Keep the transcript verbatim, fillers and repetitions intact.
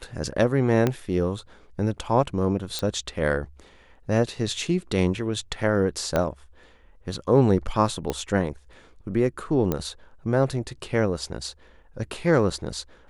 as every man feels in the taut moment of such terror, that his chief danger was terror itself. His only possible strength would be a coolness amounting to carelessness, a carelessness